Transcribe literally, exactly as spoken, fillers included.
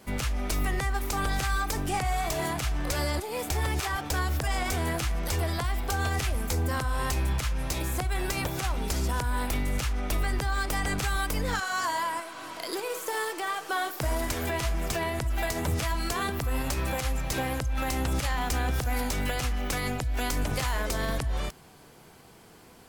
If I never fall in love again, well at least I got my friend, like a lifeboat in the dark. It's saving me from the sharks. Even though I got a broken heart, at least I got my friends, friends, friends, friends. Got my friends, friends, friends, friends. Got my friends, friends, friends, friends. Got my